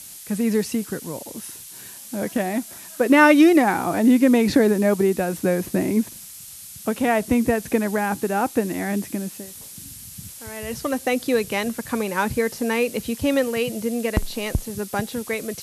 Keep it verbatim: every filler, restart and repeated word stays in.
because these are secret rules, okay? But now you know, and you can make sure that nobody does those things. Okay, I think that's going to wrap it up, and Erin's going to say... All right, I just want to thank you again for coming out here tonight. If you came in late and didn't get a chance, there's a bunch of great material